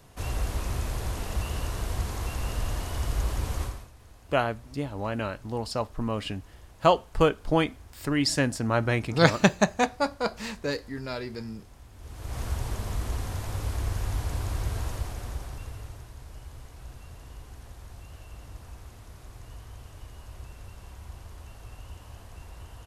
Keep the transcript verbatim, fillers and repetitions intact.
Uh, yeah, why not? A little self-promotion. Help put zero point three cents in my bank account. That you're not even...